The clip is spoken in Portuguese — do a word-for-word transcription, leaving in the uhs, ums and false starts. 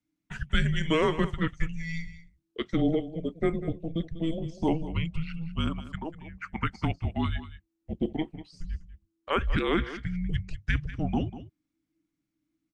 terminar, vai ficar aquele, aquela lacuna. Caramba, quando é que vai lançar o Vento de Inverno, finalmente? Quando é que esse autor vai voltar pra produzir? Aliás, tem muito tempo que eu não, não